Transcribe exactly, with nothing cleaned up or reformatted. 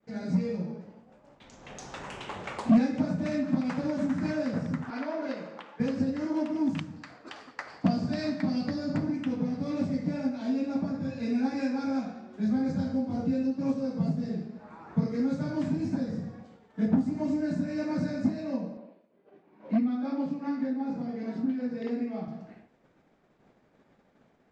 al cielo. Y hay pastel para todos ustedes, a nombre del señor Hugo Cruz. Pastel para todo el público, para todos los que quieran. Ahí en la parte, en el área de barra, les van a estar compartiendo un trozo de pastel. Porque no estamos tristes. Le pusimos una estrella más al cielo. Y mandamos un ángel más para que nos cuide de ahí arriba.